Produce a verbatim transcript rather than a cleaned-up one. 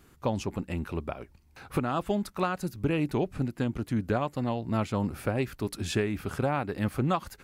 Kans op een enkele bui. Vanavond klaart het breed op en de temperatuur daalt dan al naar zo'n vijf tot zeven graden. En vannacht